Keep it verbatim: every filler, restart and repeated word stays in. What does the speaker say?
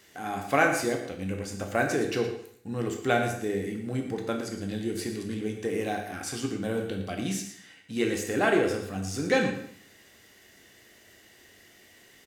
a Francia, también representa a Francia. De hecho, uno de los planes de, muy importantes que tenía el U F C en dos mil veinte era hacer su primer evento en París, y el estelar iba a ser Francis Ngannou.